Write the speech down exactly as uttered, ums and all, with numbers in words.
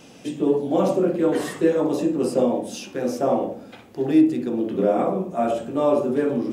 Isto mostra que é um sistema, uma situação de suspensão política muito grave. Acho que nós devemos